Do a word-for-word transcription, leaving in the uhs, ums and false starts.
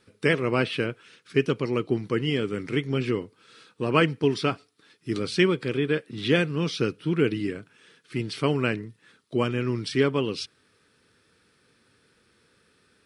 Terra Baixa, feta per la companyia d'Enric Major, la va impulsar i la seva carrera ja no s'aturaria fins fa un any quan anunciava les